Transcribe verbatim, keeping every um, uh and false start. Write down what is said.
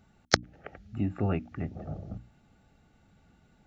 дизлайк, блядь.